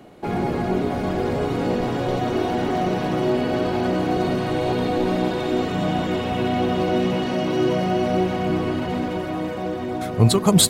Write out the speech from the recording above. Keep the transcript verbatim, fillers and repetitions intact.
Und so kommst